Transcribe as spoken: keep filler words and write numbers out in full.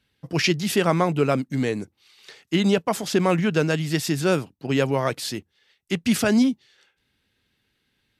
approcher différemment de l'âme humaine. Et il n'y a pas forcément lieu d'analyser ses œuvres pour y avoir accès. Épiphanie